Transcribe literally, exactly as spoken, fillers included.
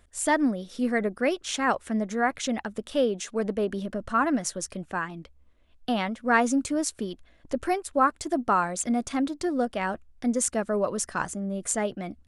Suddenly, he heard a great shout from the direction of the cage where the baby hippopotamus was confined. And, rising to his feet, the prince walked to the bars and attempted to look out and discover what was causing the excitement.